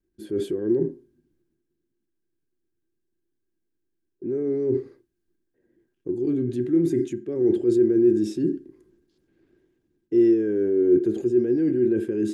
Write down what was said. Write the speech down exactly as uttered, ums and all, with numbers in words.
Ça se fait sur un an? Non, non, non. En gros, double diplôme, c'est que tu pars en troisième année d'ici et euh, ta troisième année, au lieu de la faire ici,